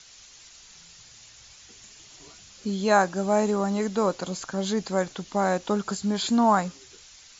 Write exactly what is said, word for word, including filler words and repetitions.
я говорю анекдот расскажи тварь тупая только смешной